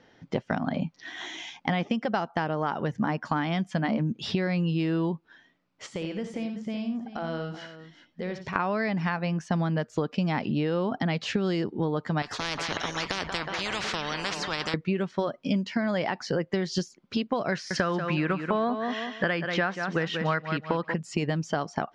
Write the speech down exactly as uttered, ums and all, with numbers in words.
differently. And I think about that a lot with my clients, and I'm hearing you say the same thing of there's power in having someone that's looking at you. And I truly will look at my clients and, oh my God, they're beautiful in this way. They're beautiful internally, extra. Like there's just, people are so, so beautiful, beautiful that I, that just, I just wish, wish more people, people could see themselves how